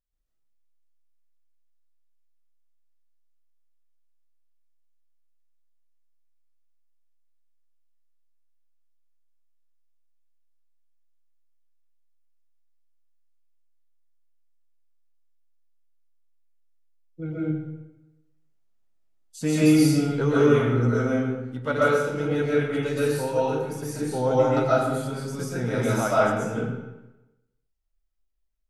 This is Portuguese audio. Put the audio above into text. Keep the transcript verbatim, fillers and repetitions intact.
Sim, sim, sim, eu lembro, eu lembro. E E parece que parece que também também tem tem ambiente da ambiente da escola escola que que você você escolhe escolhe as as missões que missões que você você tem, tem, as as sagas, sagas, né? né?